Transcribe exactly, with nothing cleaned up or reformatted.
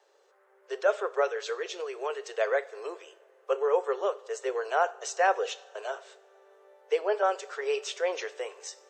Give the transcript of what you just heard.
The Duffer Brothers originally wanted to direct the movie, but were overlooked as they were not established enough. They went on to create Stranger Things,